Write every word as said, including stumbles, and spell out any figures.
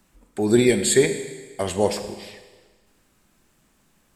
Podrien ser els boscos.